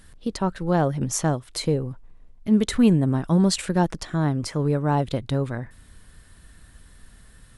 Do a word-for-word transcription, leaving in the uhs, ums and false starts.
He talked well himself, too. In between them I almost forgot the time till we arrived at Dover.